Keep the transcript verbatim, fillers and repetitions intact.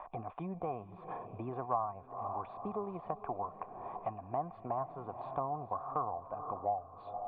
In a few days, these arrived and were speedily set to work, and immense masses of stone were hurled at the walls.